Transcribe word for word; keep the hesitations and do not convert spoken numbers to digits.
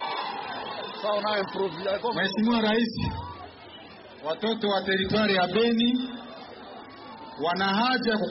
Mheshimiwa Rais, watoto wa teritwari ya Beni wana haja